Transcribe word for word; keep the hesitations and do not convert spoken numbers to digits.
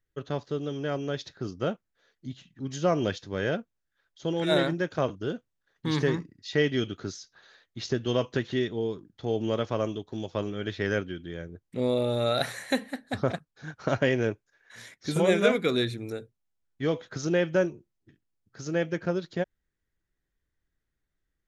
dört haftalığına mı ne anlaştı kızla. İlk, ucuza anlaştı bayağı. Sonra onun He. evinde kaldı. Hı İşte hı. şey diyordu kız. İşte dolaptaki o tohumlara falan dokunma falan öyle şeyler diyordu yani. Oo. Aynen. Kızın evde mi Sonra kalıyor şimdi? yok kızın evden kızın evde kalırken